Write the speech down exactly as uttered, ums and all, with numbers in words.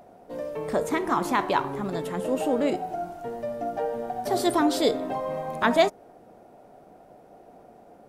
可参考下表它们的传输速率。测试方式 ：R J